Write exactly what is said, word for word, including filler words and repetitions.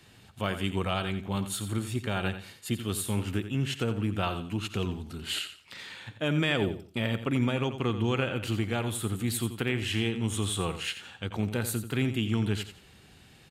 Vai vigorar enquanto se verificarem situações de instabilidade dos taludes. A Mel é a primeira operadora a desligar o serviço três G nos Açores. Acontece trinta e um de